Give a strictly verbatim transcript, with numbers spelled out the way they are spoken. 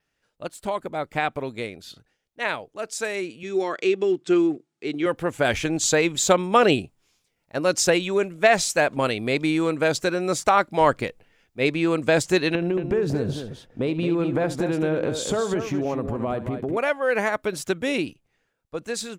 Let's talk about capital gains. Now, let's say you are able to, in your profession, save some money. And let's say you invest that money. Maybe you invested in the stock market. Maybe you invested in a new business. Maybe you invested in a, a service you want to provide people. Whatever it happens to be. But this is